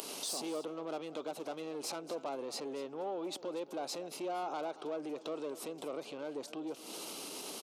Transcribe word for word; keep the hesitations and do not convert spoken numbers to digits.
Sí, otro nombramiento que hace también el Santo Padre es el de nuevo obispo de Plasencia al actual director del Centro Regional de Estudios